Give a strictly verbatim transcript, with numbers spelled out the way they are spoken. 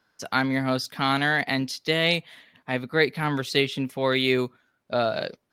I'm your host, Connor, and today I have a great conversation for you. Uh,